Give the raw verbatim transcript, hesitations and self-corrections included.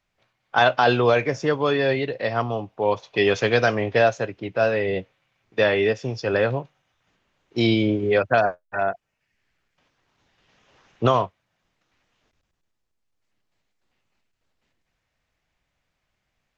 Al, al lugar que sí he podido ir es a Monpós, que yo sé que también queda cerquita de, de ahí de Sincelejo. Y, o sea, no,